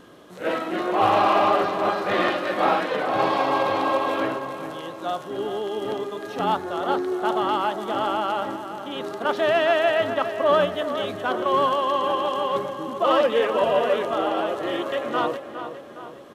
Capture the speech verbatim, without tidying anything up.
Не забудут часа расставания и в сражениях пройденных дорог. Боевой водитель нас